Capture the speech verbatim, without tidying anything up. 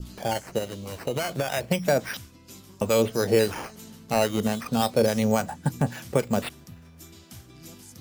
tax revenue. So that, that I think that's well, those were his arguments. Not that anyone put much